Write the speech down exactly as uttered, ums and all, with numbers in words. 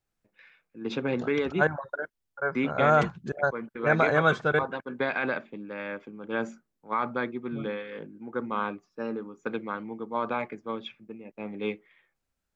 اللي شبه البليه دي. ايوه عارف دي عارفها اه كانت دي. كنت ياما بجيبها، ياما كنت اشتريت. بقعد أعمل بيها قلق في ال- في المدرسة، وقعد بقى أجيب ال- الموجب مع السالب والسالب مع الموجب، وأقعد أعكس بقى وأشوف الدنيا هتعمل إيه.